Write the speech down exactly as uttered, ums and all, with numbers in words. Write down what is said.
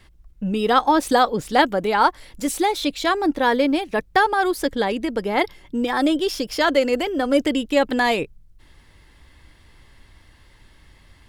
मेरा हौसला उसलै बधेआ जिसलै शिक्षा मंत्रालय ने रट्टा मारू सिखलाई दे बगैर ञ्याणें गी शिक्षा देने दे नमें तरीके अपनाए।